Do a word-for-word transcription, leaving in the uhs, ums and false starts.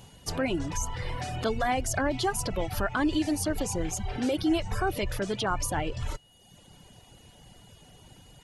springs. The legs are adjustable for uneven surfaces, making it perfect for the job site.